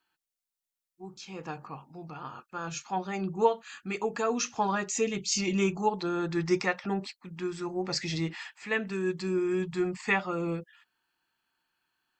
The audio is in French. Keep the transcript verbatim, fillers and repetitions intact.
Ok, d'accord. Bon bah, bah, je prendrai une gourde, mais au cas où je prendrais, tu sais, les petits, les gourdes de, de Décathlon qui coûtent deux euros parce que j'ai flemme de, de, de me faire. euh,